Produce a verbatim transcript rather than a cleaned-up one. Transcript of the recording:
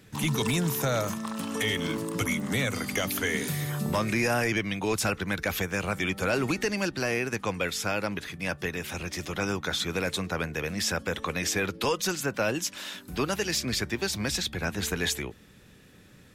Aquí comienza el primer cafè. Bon dia i benvinguts al primer cafè de Ràdio Litoral. Avui tenim el plaer de conversar amb Virginia Pérez, regidora d'Educació de l'Ajuntament de Benissa, per conèixer tots els detalls d'una de les iniciatives més esperades de l'estiu.